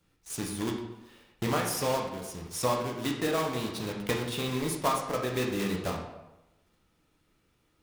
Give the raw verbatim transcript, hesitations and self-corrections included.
sisudo e mais sóbrio, assim, sóbrio literalmente, né? Porque não tinha nenhum espaço para bebedeira e tal.